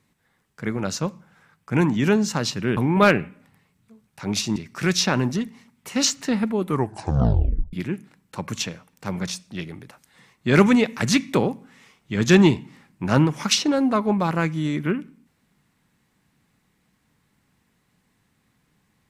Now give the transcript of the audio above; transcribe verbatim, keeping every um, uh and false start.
그리고 나서 그는 이런 사실을 정말 당신이 그렇지 않은지 테스트해 보도록 이를 덧붙여요. 다음과 같이 얘기합니다. 여러분이 아직도 여전히 난 확신한다고 말하기를